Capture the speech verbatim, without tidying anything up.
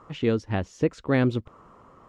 Pistachios has six grams of